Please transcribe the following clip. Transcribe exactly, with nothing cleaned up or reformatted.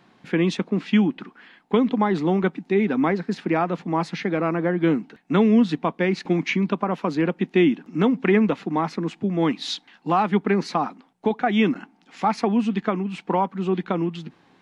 Referência com filtro. Quanto mais longa a piteira, mais resfriada a fumaça chegará na garganta. Não use papéis com tinta para fazer a piteira. Não prenda a fumaça nos pulmões. Lave o prensado. Cocaína. Faça uso de canudos próprios ou de canudos de